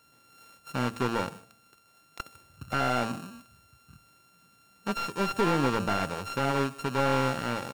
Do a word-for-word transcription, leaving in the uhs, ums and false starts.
Thank you, Lord. Um, let's, let's get into the Bible, shall we, today? Uh,